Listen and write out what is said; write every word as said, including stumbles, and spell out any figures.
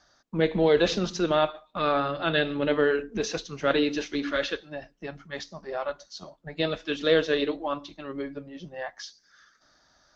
make more additions to the map, uh, and then whenever the system's ready, you just refresh it and the, the information will be added. So again, if there's layers there you don't want, you can remove them using the X.